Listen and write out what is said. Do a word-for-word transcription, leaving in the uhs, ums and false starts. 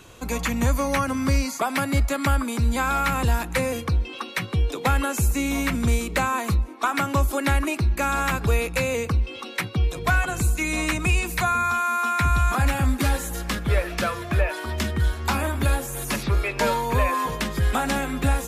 Get you never wanna miss. Bamanite maminyala, eh. Don't wanna see me die. Bamango funa nikagwe, eh. Don't wanna see me fall. Man, I'm blessed. Yes, I'm blessed. I'm blessed. That's what me know, blessed. Man, I'm blessed.